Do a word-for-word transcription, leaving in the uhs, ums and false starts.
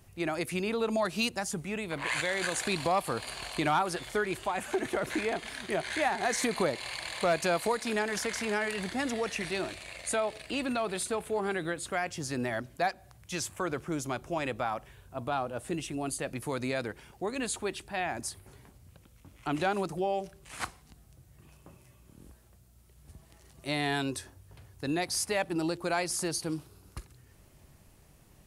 You know, if you need a little more heat, that's the beauty of a variable speed buffer. You know, I was at thirty-five hundred R P M. You know, yeah, that's too quick. But uh, fourteen hundred, sixteen hundred, it depends on what you're doing. So even though there's still four hundred grit scratches in there, that just further proves my point about, about uh, finishing one step before the other. We're going to switch pads. I'm done with wool. And the next step in the liquid ice system